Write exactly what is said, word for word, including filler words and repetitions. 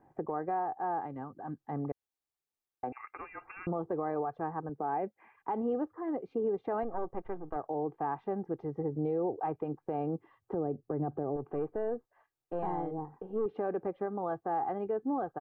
Segorga, uh, I know, I'm, I'm going to Melissa Gorga, watch what happens live. And he was kind of, she, he was showing old pictures of their old fashions, which is his new, I think, thing to like bring up their old faces. And oh, yeah. he showed a picture of Melissa, and then he goes, Melissa,